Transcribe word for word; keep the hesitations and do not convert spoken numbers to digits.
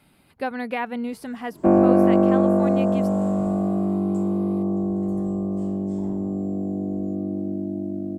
Governor Gavin Newsom has proposed that California gives